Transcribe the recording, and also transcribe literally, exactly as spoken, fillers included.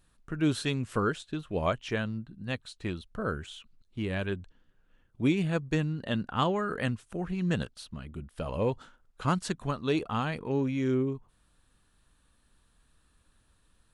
Producing first his watch and next his purse, he added, "We have been an hour and forty minutes, my good fellow. Consequently, I owe you